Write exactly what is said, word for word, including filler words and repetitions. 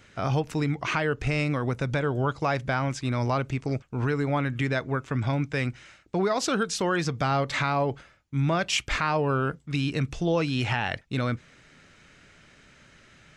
uh, hopefully higher paying or with a better work-life balance. You know, a lot of people really want to do that work from home thing. But we also heard stories about how much power the employee had. You know,